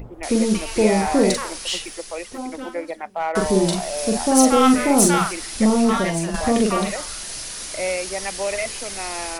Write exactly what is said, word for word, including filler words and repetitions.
την οποία ένα κυκλοφορεί στο κοινοβούλιο για να πάρω για να μπορέσω να